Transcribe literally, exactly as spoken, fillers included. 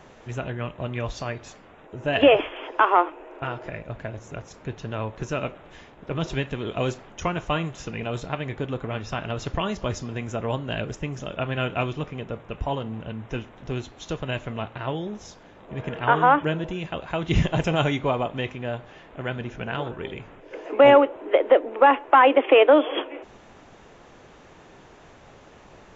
Is that on, on your site there? Yes. Uh-huh. Ah, okay, okay, that's, that's good to know. Because uh, I must admit that I was trying to find something, and I was having a good look around your site, and I was surprised by some of the things that are on there. It was things like, I mean, I, I was looking at the, the pollen, and there, there was stuff on there from like owls. You make an owl uh-huh. remedy? How how do you? I don't know how you go about making a, a remedy from an owl, really. Well, oh. the, the, by the feathers.